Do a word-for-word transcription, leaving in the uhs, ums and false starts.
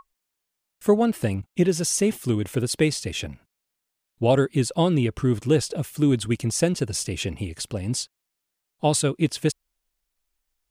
For one thing, it is a safe fluid for the space station. Water is on the approved list of fluids we can send to the station, he explains. Also, its vis-